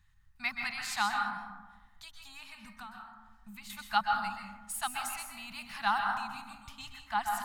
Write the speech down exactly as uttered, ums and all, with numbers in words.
ਮੈਂ ਪਰੇਸ਼ਾਨ ਹਾਂ ਕਿ ਕੀ ਇਹ ਦੁਕਾਨ ਵਿਸ਼ਵ ਕੱਪ ਲਈ ਸਮੇਂ ਸਿਰ ਮੇਰੇ ਖ਼ਰਾਬ ਟੀਵੀ ਨੂੰ ਠੀਕ ਕਰ ਸਕਦੀ ਹੈ।